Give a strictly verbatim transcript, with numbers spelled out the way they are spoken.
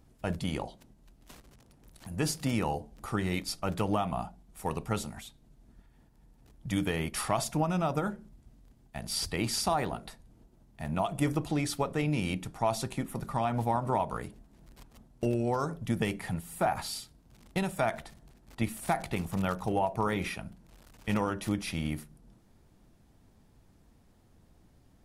a deal. And this deal creates a dilemma for the prisoners. Do they trust one another and stay silent and not give the police what they need to prosecute for the crime of armed robbery? Or do they confess, in effect, defecting from their cooperation in order to achieve